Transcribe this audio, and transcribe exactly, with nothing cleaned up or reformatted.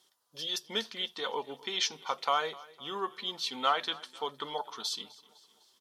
Sie ist Mitglied der europäischen Partei Europeans United for Democracy.